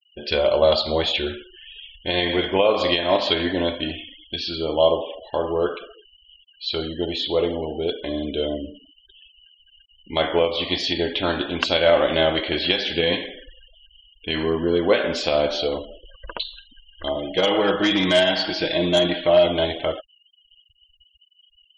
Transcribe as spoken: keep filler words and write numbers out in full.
it uh, allows moisture. And with gloves, again, also you're going to be, this is a lot of hard work, so you're going to be sweating a little bit. And um, my gloves, you can see they're turned inside out right now because yesterday they were really wet inside. So uh, you got to wear a breathing mask. It's an N ninety-five, ninety-five